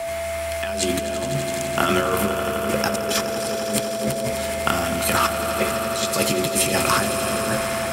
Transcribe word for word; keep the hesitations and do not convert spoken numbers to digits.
As you go, um, there are um, you can highlight, just like you would if you had a highlighter.